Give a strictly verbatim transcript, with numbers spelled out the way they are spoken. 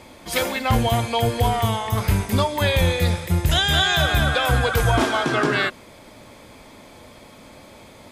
Say we no want no war, no way. Uh, down with the war mongering.